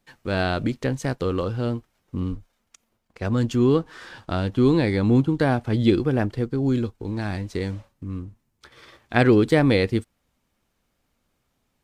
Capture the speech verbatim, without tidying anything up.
và biết tránh xa tội lỗi hơn. Ừ. Cảm ơn Chúa. À, Chúa Ngài muốn chúng ta phải giữ và làm theo cái quy luật của Ngài anh chị em. Ừ. À, rủa cha mẹ thì